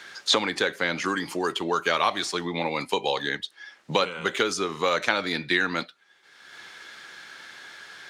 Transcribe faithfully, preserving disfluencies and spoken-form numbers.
so many Tech fans rooting for it to work out. Obviously, we want to win football games, but yeah. because of uh, kind of the endearment